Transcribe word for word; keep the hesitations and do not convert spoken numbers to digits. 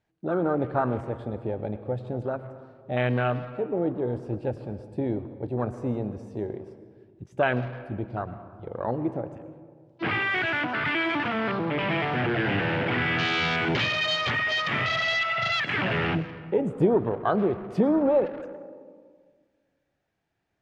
Let me know in the comment section if you have any questions left. And um, hit me with your suggestions too, what you want to see in this series. It's time to become your own guitar tech. It's doable under two minutes.